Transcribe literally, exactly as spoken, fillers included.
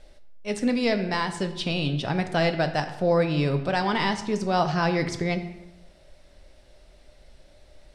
It's going to be a massive change. I'm excited about that for you, but I want to ask you as well how your experience